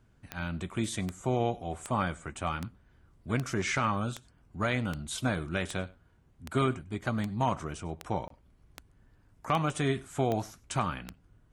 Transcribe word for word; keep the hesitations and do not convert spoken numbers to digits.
and decreasing four or five for a time, wintry showers, rain and snow later, good becoming moderate or poor. Cromarty, fourth, Tyne,